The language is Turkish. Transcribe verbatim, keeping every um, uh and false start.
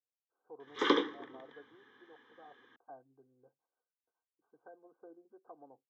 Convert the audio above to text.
sorunu onlarda değil, bir noktada artık kendinde. İşte sen bunu söyleyince tam o nokta